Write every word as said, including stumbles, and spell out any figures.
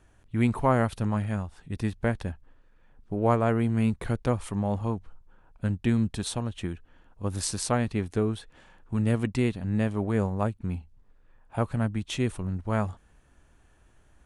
You inquire after my health. It is better. But while I remain cut off from all hope, and doomed to solitude, or the society of those who never did and never will like me, how can I be cheerful and well?